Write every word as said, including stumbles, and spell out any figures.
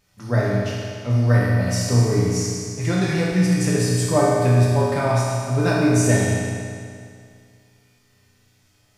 range of rent-based stories. If you're new here, please consider subscribing to this podcast. And with that being said,